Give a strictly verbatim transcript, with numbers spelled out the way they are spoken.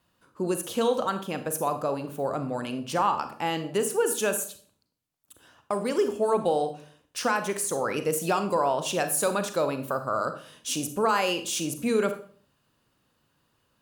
who was killed on campus while going for a morning jog. And this was just a really horrible, tragic story. This young girl, she had so much going for her. She's bright, she's beautiful.